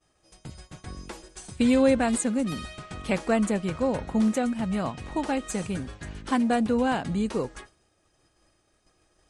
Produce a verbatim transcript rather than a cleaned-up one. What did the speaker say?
브이오에이 방송은 객관적이고 공정하며 포괄적인 한반도와 미국,